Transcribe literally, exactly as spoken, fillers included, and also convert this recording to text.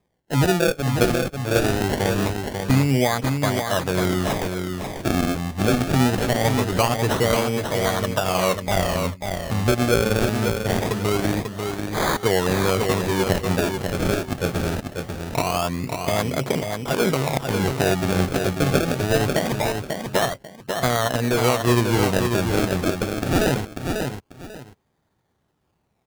Um, and again, I don't know, I don't know, and there's